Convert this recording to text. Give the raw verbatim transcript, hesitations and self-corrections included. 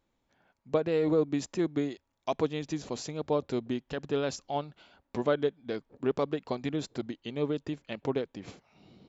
But there will be still be opportunities for Singapore to be capitalised on, provided the republic continues to be innovative and productive.